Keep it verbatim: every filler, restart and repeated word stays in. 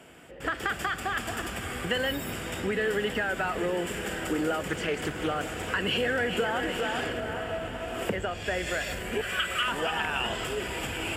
Villains, we don't really care about rules. We love the taste of blood. And hero blood is our favorite. Wow.